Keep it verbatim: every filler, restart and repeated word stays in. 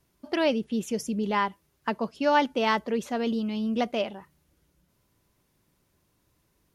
Otro edificio similar acogió al Teatro Isabelino en Inglaterra.